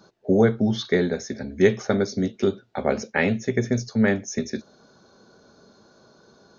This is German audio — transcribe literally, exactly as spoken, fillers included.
Hohe Bußgelder sind ein wirksames Mittel, aber als einziges Instrument sind sie